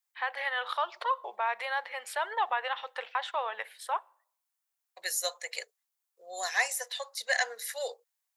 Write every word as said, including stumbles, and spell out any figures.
هدهن الخلطة وبعدين ادهن سمنة وبعدين احط الحشوة والف، صح؟ بالظبط كده. وعايزة تحطي بقى من فوق